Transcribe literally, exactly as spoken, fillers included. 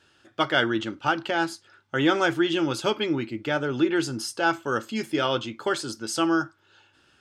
Buckeye Region Podcast. Our Young Life region was hoping we could gather leaders and staff for a few theology courses this summer.